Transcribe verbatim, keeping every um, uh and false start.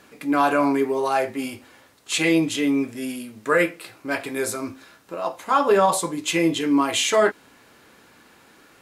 Not only will I be changing the brake mechanism, but I'll probably also be changing my short